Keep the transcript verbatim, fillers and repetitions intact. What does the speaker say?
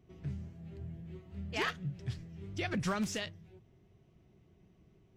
Yeah? Do you have a drum set?